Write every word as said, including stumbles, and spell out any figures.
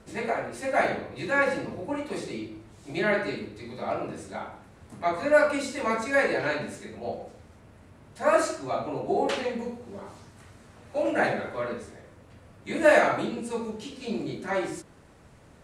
世界に世界のユダヤ人の誇りとして見られているということがあるんですが、まあ、これは決して間違いではないんですけども、正しくはこのゴールデンブックは本来の役割ですね、ユダヤ民族基金に対する